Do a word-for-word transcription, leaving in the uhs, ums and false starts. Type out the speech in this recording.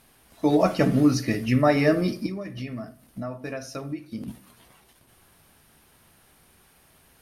Coloque a música de Miami Iwo Jima na operação Bikini.